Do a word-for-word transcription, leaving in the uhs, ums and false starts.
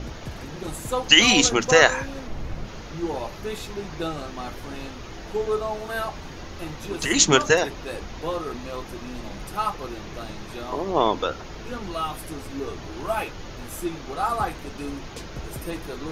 تعيش مرتاح. وتعيش مرتاح. اه بقى.